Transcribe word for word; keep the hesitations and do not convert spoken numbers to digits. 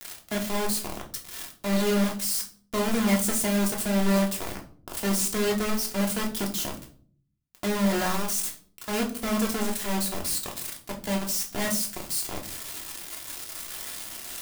Purpose, audience, all the necessaries of a wardrobe, for stables or for kitchen. And the last, great quantities of household stuff, but there was less good stuff.